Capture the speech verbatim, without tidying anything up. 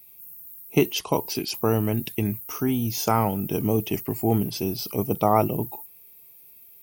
Hitchcock's experiment in pre-sound emotive performances over dialogue.